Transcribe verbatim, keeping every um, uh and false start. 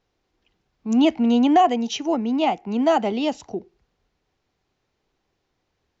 нет мне не надо ничего менять не надо леску